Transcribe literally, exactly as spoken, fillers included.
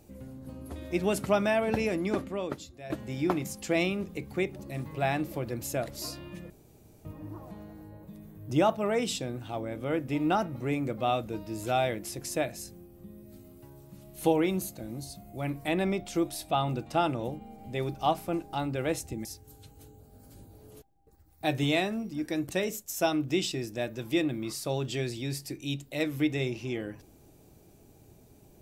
It was primarily a new approach that the units trained, equipped, and planned for themselves. The operation, however, did not bring about the desired success. For instance, when enemy troops found a tunnel, they would often underestimate. At the end, you can taste some dishes that the Vietnamese soldiers used to eat every day here.